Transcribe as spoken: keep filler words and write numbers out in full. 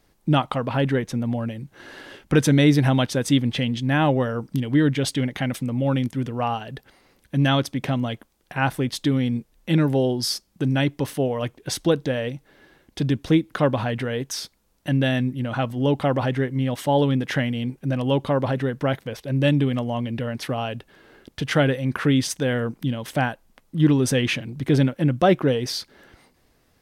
not carbohydrates in the morning. But it's amazing how much that's even changed now where, you know, we were just doing it kind of from the morning through the ride. And now it's become like athletes doing intervals the night before, like a split day to deplete carbohydrates, and then, you know, have a low carbohydrate meal following the training, and then a low carbohydrate breakfast, and then doing a long endurance ride to try to increase their, you know, fat utilization. Because in a, in a bike race,